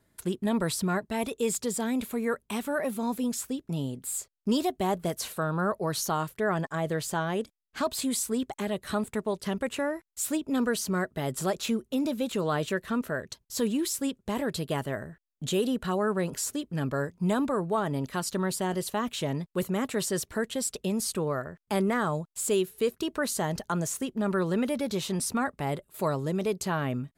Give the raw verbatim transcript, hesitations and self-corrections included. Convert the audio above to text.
Sleep Number Smart Bed is designed for your ever-evolving sleep needs. Need a bed that's firmer or softer on either side? Helps you sleep at a comfortable temperature? Sleep Number Smart Beds let you individualize your comfort, so you sleep better together. J D Power ranks Sleep Number number one in customer satisfaction with mattresses purchased in-store. And now, save fifty percent on the Sleep Number Limited Edition Smart Bed for a limited time.